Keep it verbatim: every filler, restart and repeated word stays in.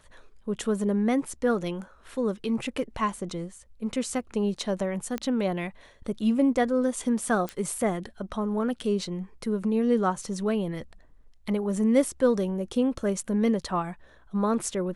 which was an immense building full of intricate passages, intersecting each other in such a manner that even Daedalus himself is said, upon one occasion, to have nearly lost his way in it. And it was in this building the king placed the Minotaur, a monster with